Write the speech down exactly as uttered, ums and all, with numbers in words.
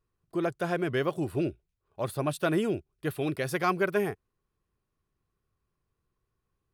کو لگتا ہے میں بے وقوف ہوں اور سمجھتا نہیں ہوں کہ فون کیسے کام کرتے ہیں؟